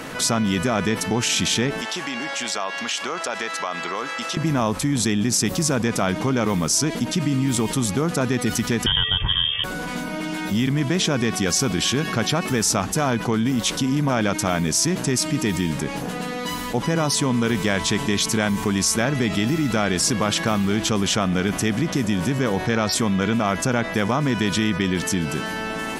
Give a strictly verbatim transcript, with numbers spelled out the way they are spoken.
doksan yedi adet boş şişe, iki bin üç yüz altmış dört adet bandrol, iki bin altı yüz elli sekiz adet alkol aroması, iki bin yüz otuz dört adet etiket, yirmi beş adet yasa dışı, kaçak ve sahte alkollü içki imalathanesi tespit edildi. Operasyonları gerçekleştiren polisler ve Gelir İdaresi Başkanlığı çalışanları tebrik edildi ve operasyonların artarak devam edeceği belirtildi.